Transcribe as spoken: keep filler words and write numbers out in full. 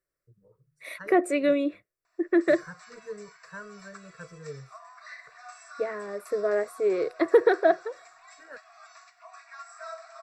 勝ち組。勝ち組、完全に勝ち組です。いやー、素晴らしい。